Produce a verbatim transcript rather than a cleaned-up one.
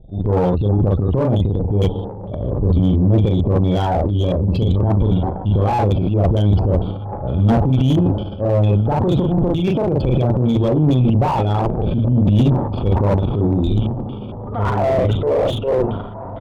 appunto che ho avuto altre persone, anche perché eh, così mentre ritornerà il centrocampo titolare che io a Pianic ma quindi eh, da questo punto di vista ti aspetti anche un Higuaín e un Dybala un po' più vivi per proprio ma eh, spero, spero